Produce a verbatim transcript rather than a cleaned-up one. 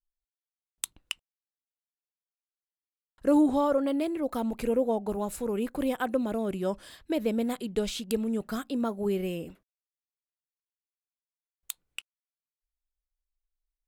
Ruhuho runene ni rukamukirwo rugongo rwa bururi kuria andu marorio metheme na indo cingimunyuka imagwire.